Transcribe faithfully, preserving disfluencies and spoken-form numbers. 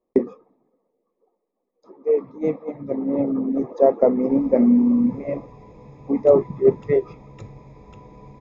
They gave him the name Nijaka, meaning the man without a face.